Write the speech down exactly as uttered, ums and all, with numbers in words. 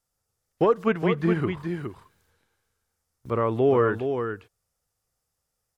What would we, what do? Would we do? But our Lord, but our Lord